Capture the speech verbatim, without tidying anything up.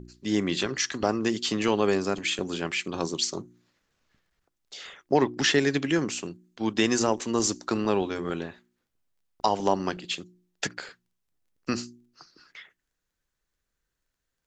diyemeyeceğim. Çünkü ben de ikinci ona benzer bir şey alacağım şimdi hazırsan. Moruk bu şeyleri biliyor musun? Bu deniz altında zıpkınlar oluyor böyle. Avlanmak için. Tık. Hı.